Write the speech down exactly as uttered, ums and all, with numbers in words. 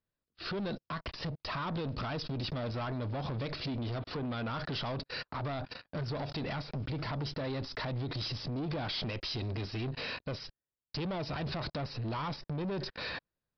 für einen akzeptablen Preis, würde ich mal sagen, eine Woche wegfliegen. Ich habe vorhin mal nachgeschaut, aber äh, so auf den ersten Blick habe ich da jetzt kein wirkliches Mega-Schnäppchen gesehen. Das Thema ist einfach, dass Last Minute